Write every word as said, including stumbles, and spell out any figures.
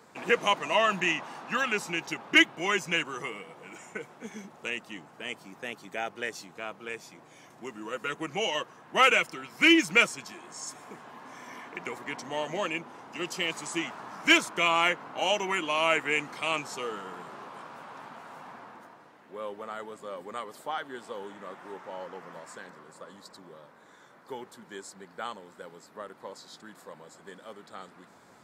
Hip hop and R and B, you're listening to Big Boy's Neighborhood. Thank you, thank you, thank you. God bless you, God bless you. We'll be right back with more right after these messages. And don't forget, tomorrow morning, your chance to see this guy all the way live in concert. Well, when I was uh, when I was five years old, you know, I grew up all over Los Angeles. I used to uh, go to this McDonald's that was right across the street from us, and then other times we